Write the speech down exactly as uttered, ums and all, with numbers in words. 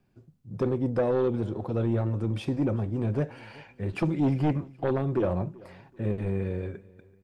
demek iddialı olabilir. O kadar iyi anladığım bir şey değil ama yine de e, çok ilgim olan bir alan. E,